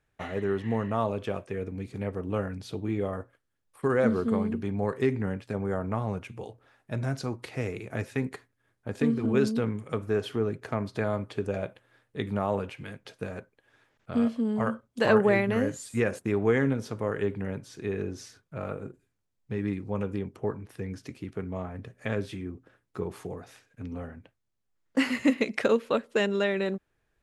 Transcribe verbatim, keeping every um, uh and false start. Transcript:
There is more knowledge out there than we can ever learn. So we are forever mm-hmm. going to be more ignorant than we are knowledgeable. And that's okay. I think I think mm-hmm. the wisdom of this really comes down to that acknowledgement that uh, mm-hmm. our the our awareness. Yes, the awareness of our ignorance is uh, maybe one of the important things to keep in mind as you go forth and learn. Go forth and learn and